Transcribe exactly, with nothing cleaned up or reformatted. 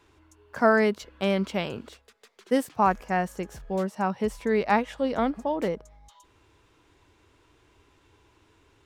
courage, and change. This podcast explores how history actually unfolded